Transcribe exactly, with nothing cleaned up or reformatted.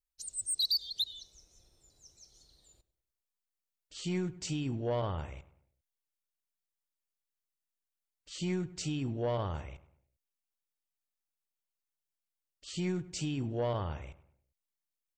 Q T Y Q T Y Q T Y